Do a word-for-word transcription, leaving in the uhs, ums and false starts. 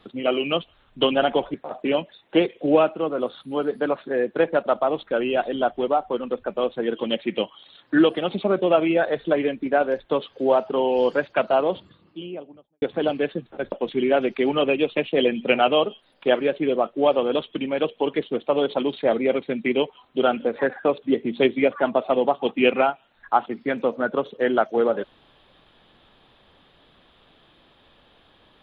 mil alumnos, donde han acogido información que cuatro de los nueve de los eh, trece atrapados que había en la cueva fueron rescatados ayer con éxito. Lo que no se sabe todavía es la identidad de estos cuatro rescatados, y algunos medios tailandeses tienen la posibilidad de que uno de ellos es el entrenador, que habría sido evacuado de los primeros porque su estado de salud se habría resentido durante estos dieciséis días que han pasado bajo tierra a seiscientos metros en la cueva de